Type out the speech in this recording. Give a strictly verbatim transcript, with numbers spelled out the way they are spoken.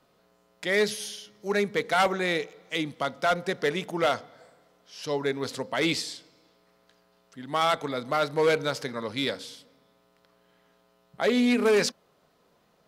que es una impecable e impactante película sobre nuestro país, filmada con las más modernas tecnologías. Ahí redescubrimos